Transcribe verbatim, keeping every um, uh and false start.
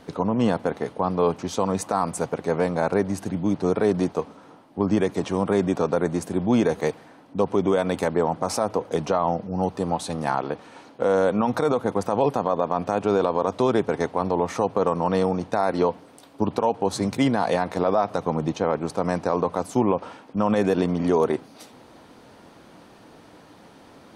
Economia, perché quando ci sono istanze perché venga redistribuito il reddito, vuol dire che c'è un reddito da redistribuire che dopo i due anni che abbiamo passato è già un, un ottimo segnale. Eh, non credo che questa volta vada a vantaggio dei lavoratori, perché quando lo sciopero non è unitario purtroppo si inclina, e anche la data, come diceva giustamente Aldo Cazzullo, non è delle migliori.